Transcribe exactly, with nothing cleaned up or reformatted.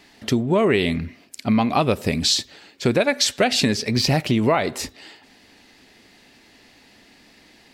to worrying, among other things. So that expression is exactly right.